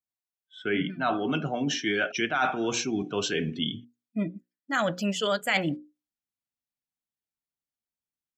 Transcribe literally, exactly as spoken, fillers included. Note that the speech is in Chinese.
所以、嗯、那我们同学绝大多数都是 M D。 嗯，那我听说在你